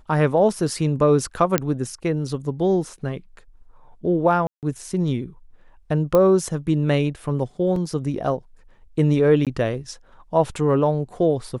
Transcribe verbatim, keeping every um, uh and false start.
I have also seen bows covered with the skins of the bull snake, or wound with sinew, and bows have been made from the horns of the elk in the early days, after a long course of